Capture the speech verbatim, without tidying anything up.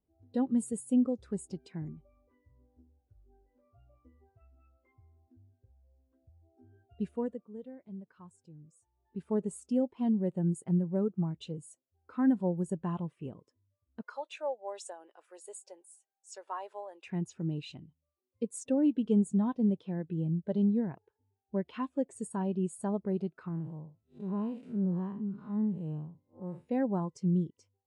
Don't miss a single twisted turn. Before the glitter and the costumes, before the steel pan rhythms and the road marches, Carnival was a battlefield. A cultural war zone of resistance, survival, and transformation. Its story begins not in the Caribbean but in Europe, where Catholic societies celebrated Carnival, right in Latin Carnival, or farewell to meat,